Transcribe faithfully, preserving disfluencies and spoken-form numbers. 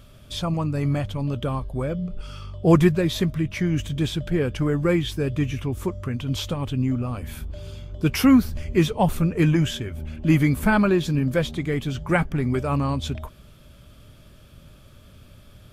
Someone they met on the dark web? Or did they simply choose to disappear, to erase their digital footprint and start a new life? The truth is often elusive, leaving families and investigators grappling with unanswered questions.